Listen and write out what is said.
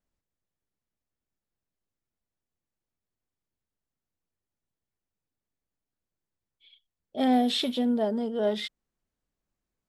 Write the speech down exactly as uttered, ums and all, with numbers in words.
嗯，是真的，那个是。